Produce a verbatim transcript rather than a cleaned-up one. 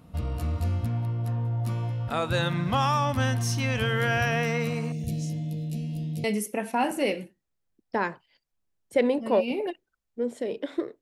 Are there moments you'd erase? Eu disse pra fazer. Tá. Você me conta. Aí, Não sei.